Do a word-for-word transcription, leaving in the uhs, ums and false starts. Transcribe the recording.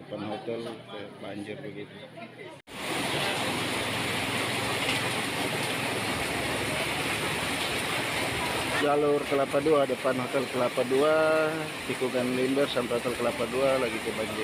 depan hotel kayak banjir begitu. Jalur Kelapa Dua, depan Hotel Kelapa Dua, tikungan Limber sampai Hotel Kelapa Dua lagi ke banjir.